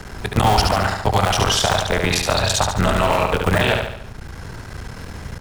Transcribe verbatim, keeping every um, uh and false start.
nousevan kokonaisuudessaan S and P viisisatasessa noin nolla pilkku neljä